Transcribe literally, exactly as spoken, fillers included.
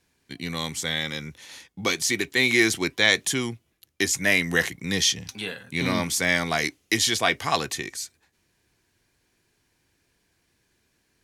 You know what I'm saying? And but see, the thing is with that too, it's name recognition. Yeah. You know mm-hmm. what I'm saying? Like, it's just like politics.